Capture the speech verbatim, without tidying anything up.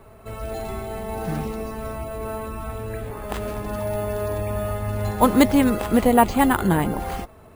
Und mit dem, mit der Laterne, nein, okay.